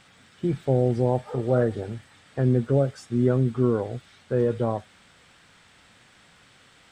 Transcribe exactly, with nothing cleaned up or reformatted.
He falls off the wagon and neglects the young girl they adopt.